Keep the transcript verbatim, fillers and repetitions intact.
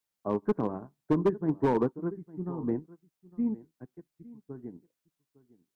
El català també es va incloure tradicionalment dins aquest tipus de llengua.